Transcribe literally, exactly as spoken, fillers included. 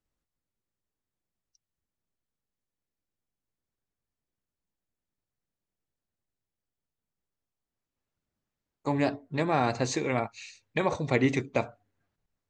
Công nhận, nếu mà thật sự là nếu mà không phải đi thực tập